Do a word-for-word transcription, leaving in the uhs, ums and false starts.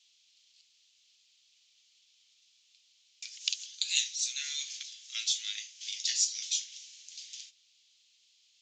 Okay, so now onto my V H S collection.